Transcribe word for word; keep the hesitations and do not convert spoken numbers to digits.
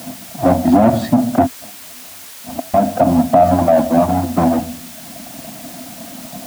l'exèrcit que està campant la guerra de la